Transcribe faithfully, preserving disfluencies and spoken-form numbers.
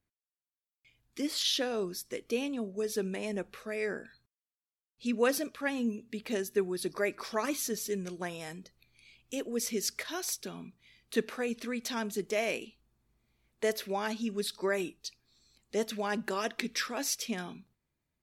This shows that Daniel was a man of prayer. He wasn't praying because there was a great crisis in the land. It was his custom to pray three times a day. That's why he was great. That's why God could trust him.